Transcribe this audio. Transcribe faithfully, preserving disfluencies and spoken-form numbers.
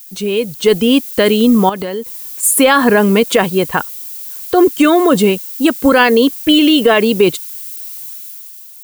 मुझे जदीद तरीन मॉडल स्याह रंग में चाहिए था। तुम क्यों मुझे ये पुरानी पीली गाड़ी बेच